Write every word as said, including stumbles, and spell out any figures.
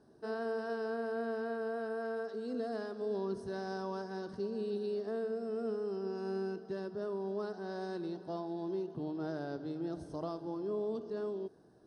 إلى موسى وأخيه أن تبوأ لقومكما بمصر بيوتا